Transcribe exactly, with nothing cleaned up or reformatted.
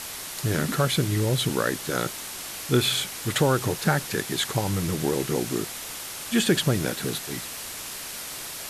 Yeah, Carson, you also write, uh, this rhetorical tactic is common the world over. Just explain that to us, please.